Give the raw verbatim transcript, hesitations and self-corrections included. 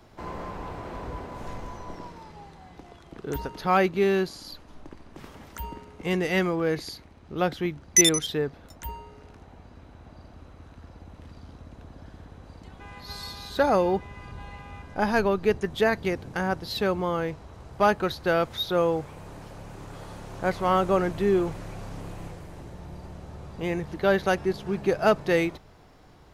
There's the Tigers and the Emirates luxury dealership. So I had to go get the jacket. I had to sell my biker stuff, so that's what I'm gonna do. And if you guys like this weekend update,